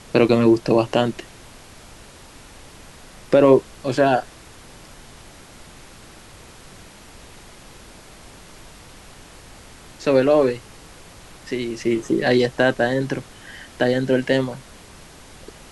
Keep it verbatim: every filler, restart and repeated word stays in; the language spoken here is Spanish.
pero que me gustó bastante. Pero, o sea, sobre Love, sí, sí, sí, ahí está, está dentro, está dentro el tema.